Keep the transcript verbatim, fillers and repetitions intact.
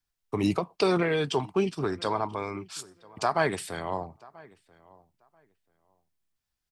그럼 이것들을 좀 포인트로 일정을 한번 짜봐야겠어요.